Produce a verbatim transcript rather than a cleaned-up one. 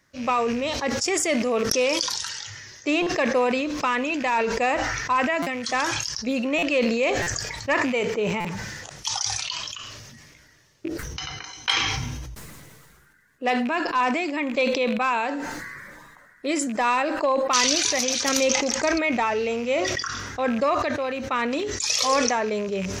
Bowl में अच्छे से धो के तीन कटोरी पानी डालकर आधा घंटा भीगने के लिए रख देते हैं। लगभग आधे घंटे के बाद इस दाल को पानी सहित हम एक कुकर में डाल लेंगे और दो कटोरी पानी और डालेंगे।